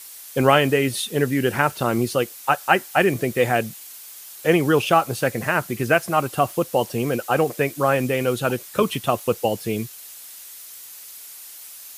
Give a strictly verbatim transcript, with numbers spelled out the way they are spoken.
And Ryan Day's interviewed at halftime. He's like, I, I, I didn't think they had any real shot in the second half because that's not a tough football team. And I don't think Ryan Day knows how to coach a tough football team.